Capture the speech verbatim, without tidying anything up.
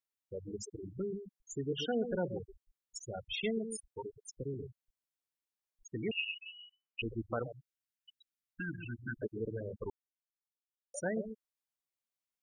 Для стрельбы совершают работу, сообщает спорт стрелок. Следующий формат. Также отверная сайт